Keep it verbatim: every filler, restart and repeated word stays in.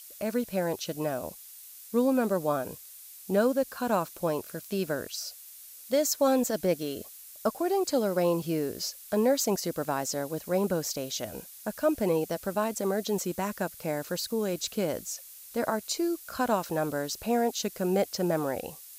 every parent should know. Rule number one, know the cutoff point for fevers. This one's a biggie. According to Lorraine Hughes, a nursing supervisor with Rainbow Station, a company that provides emergency backup care for school-age kids, there are two cutoff numbers parents should commit to memory.